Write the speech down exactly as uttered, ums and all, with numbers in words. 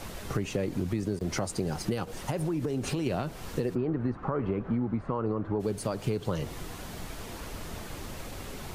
Appreciate your business and trusting us. Now, have we been clear that at the end of this project, you will be signing on to a website care plan?